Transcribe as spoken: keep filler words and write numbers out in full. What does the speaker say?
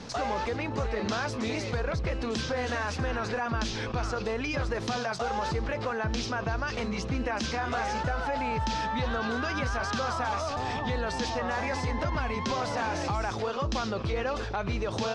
Como que me importen más mis perros que tus penas. Menos dramas, paso de líos de faldas. Duermo siempre con la misma dama en distintas camas. Y tan feliz viendo mundo y esas cosas. Y en los escenarios siento mariposas. Ahora juego cuando quiero a videojuegos.